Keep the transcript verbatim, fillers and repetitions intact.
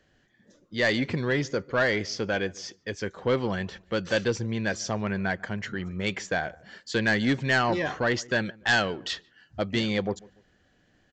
Yeah, you can raise the price so that it's it's equivalent, but that doesn't mean that someone in that country makes that. So now you've now yeah. priced them out of being able to